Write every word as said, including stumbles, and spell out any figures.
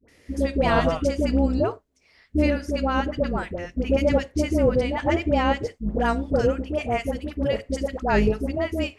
इसमें प्याज अच्छे से भून लो, फिर उसके बाद टमाटर, ठीक है। जब अच्छे से हो जाए ना, अरे प्याज ब्राउन करो, ठीक है, ऐसा नहीं कि पूरे अच्छे से पका लो, फिर ना ऐसे